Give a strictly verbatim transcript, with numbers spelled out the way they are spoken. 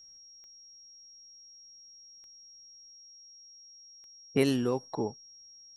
Qué loco.